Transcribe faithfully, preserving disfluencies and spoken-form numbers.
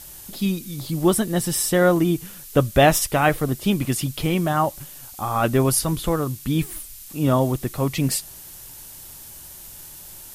he he wasn't necessarily the best guy for the team because he came out. Uh, there was some sort of beef, you know, with the coaching staff.